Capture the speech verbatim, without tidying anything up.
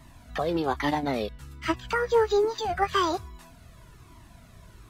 と意味わからない。初登場時にじゅうごさい。